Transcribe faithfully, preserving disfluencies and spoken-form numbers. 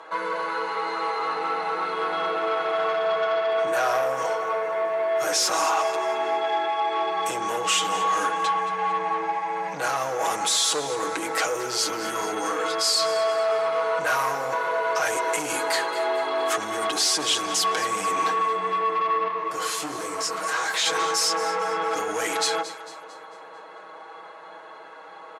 I sob, emotional hurt. Now I'm sore because of your words. Now I ache from your decisions' pain. The feelings of actions, the weight